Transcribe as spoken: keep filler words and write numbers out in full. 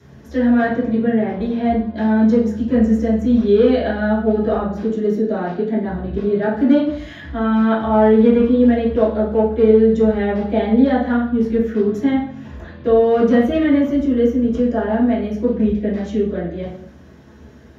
Mustard हमारा तकरीबन ready है। जब इसकी कंसिस्टेंसी ये हो तो आप इसको चूल्हे से उतार के ठंडा होने के लिए रख दें। और ये देखिए, ये मैंने एक कॉकटेल जो है वो कैन लिया था, जिसके फ्रूट्स हैं। तो जैसे ही मैंने इसे चूल्हे से नीचे उतारा, मैंने इसको बीट करना शुरू कर दिया।